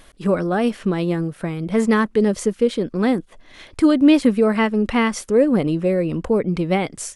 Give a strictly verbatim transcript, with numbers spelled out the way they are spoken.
Your life, my young friend, has not been of sufficient length to admit of your having passed through any very important events.